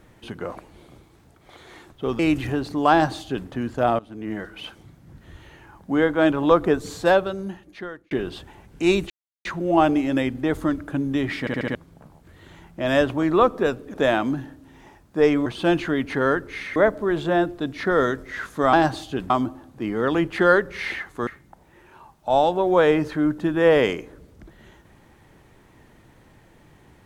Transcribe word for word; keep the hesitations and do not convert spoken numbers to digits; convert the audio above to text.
years ago. So the age has lasted two thousand years. We are going to look at seven churches, each one in a different condition. And as we looked at them, they were century church, represent the church from lasted from the early church for all the way through today.